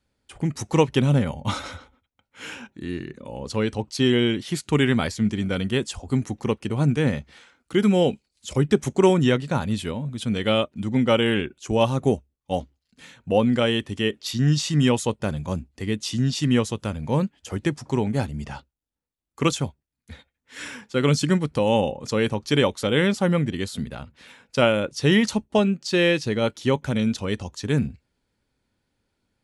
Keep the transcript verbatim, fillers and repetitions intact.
조금 부끄럽긴 하네요. 이 어 저의 덕질 히스토리를 말씀드린다는 게 조금 부끄럽기도 한데 그래도 뭐 절대 부끄러운 이야기가 아니죠. 그쵸. 내가 누군가를 좋아하고 어 뭔가에 되게 진심이었었다는 건 되게 진심이었었다는 건 절대 부끄러운 게 아닙니다. 그렇죠. 자, 그럼 지금부터 저의 덕질의 역사를 설명드리겠습니다. 자, 제일 첫 번째 제가 기억하는 저의 덕질은